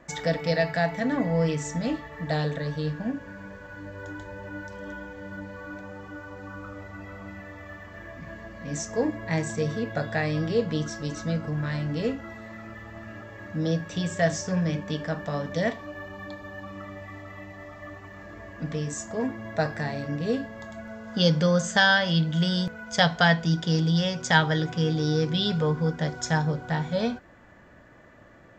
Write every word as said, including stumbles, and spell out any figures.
करके रखा था ना, वो इसमें डाल रही हूँ। इसको ऐसे ही पकाएंगे, बीच बीच में घुमाएंगे। मेथी, सरसों मेथी का पाउडर भी इसको पकाएंगे। ये डोसा, इडली, चपाती के लिए, चावल के लिए भी बहुत अच्छा होता है।